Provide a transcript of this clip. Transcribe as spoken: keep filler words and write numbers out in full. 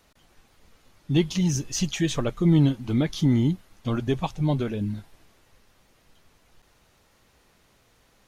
L'église est située sur la commune de Makigny, dans le département de l'Aisne.